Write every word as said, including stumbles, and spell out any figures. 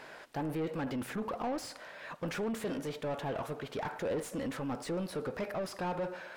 Dann wählt man den Flug aus und schon finden sich dort halt auch wirklich die aktuellsten Informationen zur Gepäckausgabe